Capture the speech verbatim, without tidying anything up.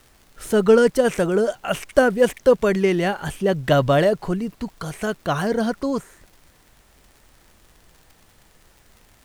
सगळंच्या सगळं अस्ताव्यस्त पडलेल्या असल्या गबाळ्या खोलीत तू कसा काय राहतोस?